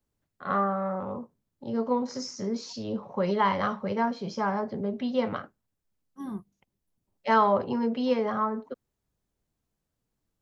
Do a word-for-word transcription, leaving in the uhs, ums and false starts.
啊、一个公司实习回来，然后回到学校要准备毕业嘛，嗯要因为毕业然后